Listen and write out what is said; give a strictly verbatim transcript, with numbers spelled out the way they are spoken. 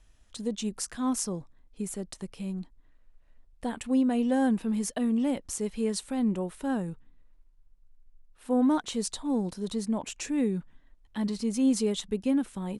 "To the Duke's castle," he said to the king, "that we may learn from his own lips if he is friend or foe. For much is told that is not true, and it is easier to begin a fight